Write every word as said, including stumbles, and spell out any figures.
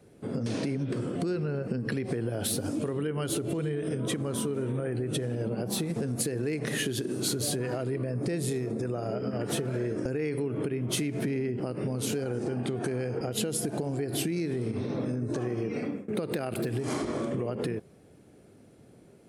în timp până în clipele astea. Problema se pune în ce măsură noile generații înțeleg și să se alimenteze de la acele reguli, principii, atmosferă, pentru că această conviețuire între toate artele luate